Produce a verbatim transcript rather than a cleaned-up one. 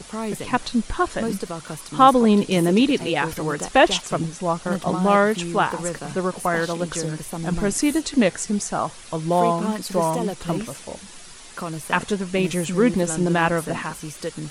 Captain Puffin, hobbling in immediately afterwards, fetched from his locker a large flask of the required elixir, and proceeded to mix himself a long, strong tumblerful. After the Major's rudeness in the matter of the hat,